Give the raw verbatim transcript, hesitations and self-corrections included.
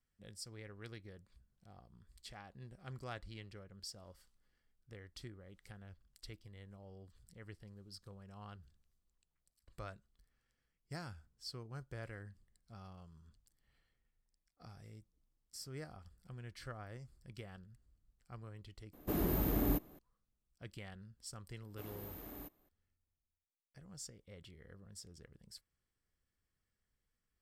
and so we had a really good um, chat, and I'm glad he enjoyed himself there too, right? Kind of taking in all everything that was going on. But yeah, so it went better. Um, I so yeah, I'm gonna try again. I'm going to take again something a little. I don't want to say edgier. Everyone says everything's